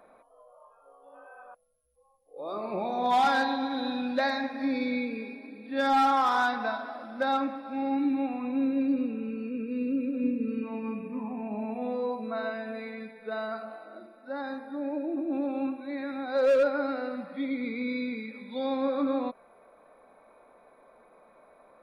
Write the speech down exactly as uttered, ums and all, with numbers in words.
وهو الذي جعل لكم النجوم لتهتدوا بها في ظلمات